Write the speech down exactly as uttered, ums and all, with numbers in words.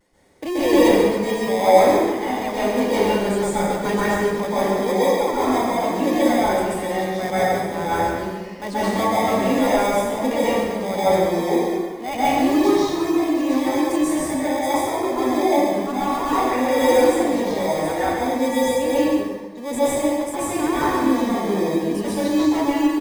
Primeiro, o escritório, é o período da sessão que mais escritório hoje, é uma mil reais, né? A gente vai aprofundar aqui, mas já só uma mil reais, o primeiro escritório hoje, né? E o último reunião que se sustenta como uma marca de liderança religiosa, né? A respeito de você aceitar a religião do outro. Isso a gente também